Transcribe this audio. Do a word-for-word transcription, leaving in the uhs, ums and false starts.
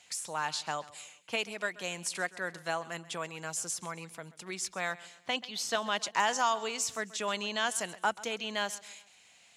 slash help. Kate Hibbert-Gaines, Director of Development, joining us this morning from Three Square. Thank you so much, as always, for joining us and updating us